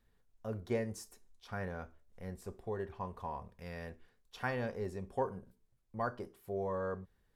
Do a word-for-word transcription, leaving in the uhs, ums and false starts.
against China and supported Hong Kong. And China is an important market for